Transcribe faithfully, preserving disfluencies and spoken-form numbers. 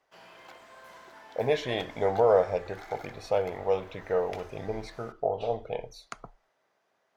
Initially, Nomura had difficulty deciding whether to go with a miniskirt or long pants.